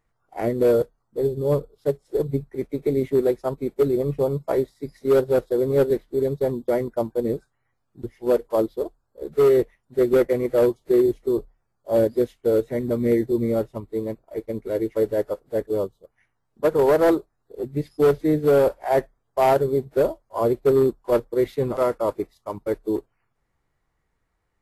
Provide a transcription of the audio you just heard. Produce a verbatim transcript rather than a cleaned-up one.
and uh, there is no such a big critical issue. Like some people even shown five, six years or seven years experience and joined companies this work also. They they get any doubts, they used to uh, just uh, send a mail to me or something, and I can clarify that that way also. But overall, this course is uh, at par with the Oracle Corporation topics compared to